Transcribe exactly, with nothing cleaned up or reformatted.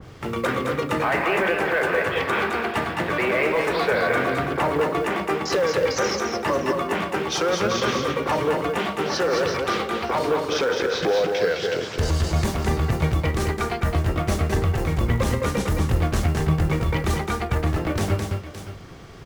I deem it a privilege to be able to serve public service, public service, public service, public service broadcasting.